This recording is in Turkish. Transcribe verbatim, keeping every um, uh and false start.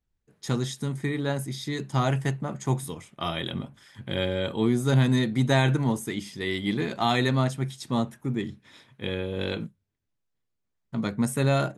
çalıştığım freelance işi tarif etmem çok zor aileme. Ee, o yüzden hani bir derdim olsa işle ilgili aileme açmak hiç mantıklı değil. Ee, Ha, Bak mesela